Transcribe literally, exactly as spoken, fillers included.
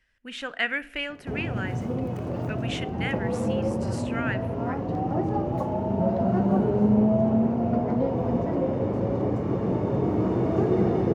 we shall ever fail to realize it, but we should never cease to strive for it.